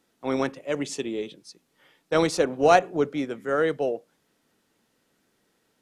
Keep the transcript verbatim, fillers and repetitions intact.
And we went to every city agency. Then we said, what would be the variable